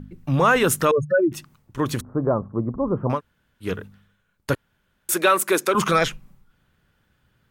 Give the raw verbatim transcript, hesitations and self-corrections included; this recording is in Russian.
Майя стала ставить против цыганского гипноза шаманские барьеры. Так цыганская старушка, наш